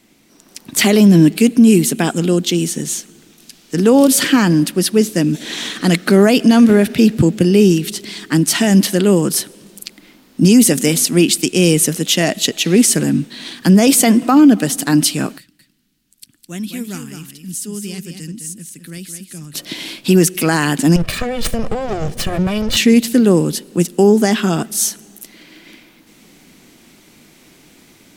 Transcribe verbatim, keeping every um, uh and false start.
telling them the good news about the Lord Jesus. The Lord's hand was with them, and a great number of people believed and turned to the Lord. News of this reached the ears of the church at Jerusalem, and they sent Barnabas to Antioch. When he arrived and saw the evidence of the grace of God, he was glad and encouraged them all to remain true to the Lord with all their hearts.